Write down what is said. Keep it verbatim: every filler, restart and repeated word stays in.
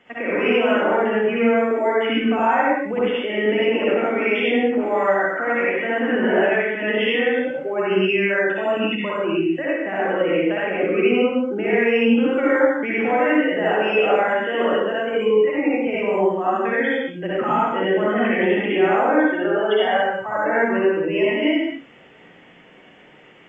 Second reading on ordinance zero four two five, which is making appropriation for current expenses and other expenditures for the year twenty twenty-six. That was a second reading. Mary Hooper reported that we are still accepting picnic table sponsors. The cost is one hundred fifty dollars. The village has partnered with Vantage